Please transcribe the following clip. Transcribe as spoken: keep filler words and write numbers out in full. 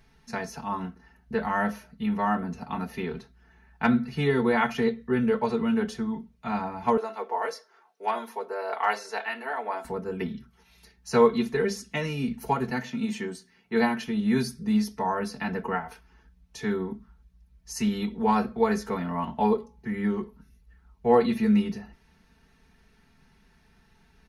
insights on the R F environment on the field. And here we actually render also render two uh, horizontal bars, one for the R S S I enter and one for the leave. So if there's any fault detection issues, you can actually use these bars and the graph to see what what is going wrong, or do you, or if you need